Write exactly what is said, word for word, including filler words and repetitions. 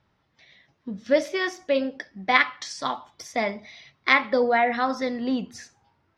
Vicious Pink backed Soft Cell at the warehouse in Leeds.